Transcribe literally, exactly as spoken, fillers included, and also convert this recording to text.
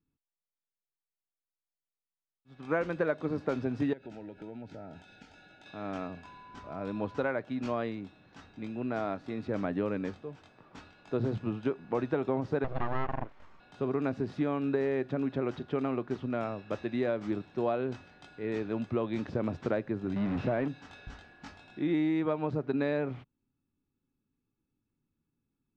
Realmente la cosa es tan sencilla como lo que vamos a, a, a demostrar aquí. No hay ninguna ciencia mayor en esto. Entonces, pues yo, ahorita lo que vamos a hacer es grabar sobre una sesión de Chanwichalochechona, lo que es una batería virtual eh, de un plugin que se llama Strike, que es de DigiDesign. Y vamos a tener